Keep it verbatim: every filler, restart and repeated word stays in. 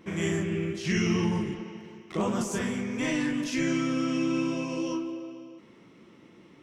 In June, gonna sing in June.